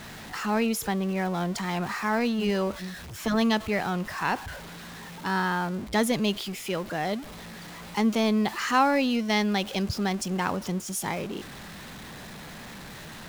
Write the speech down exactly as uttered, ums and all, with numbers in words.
How are you spending your alone time? How are you filling up your own cup? Um, does it make you feel good? And then how are you then like implementing that within society?